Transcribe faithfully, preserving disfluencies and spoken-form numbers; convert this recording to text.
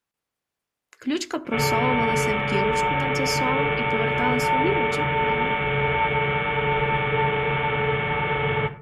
Ключка просовувалася в дірочку над засовом і поверталась вліво чи вправо.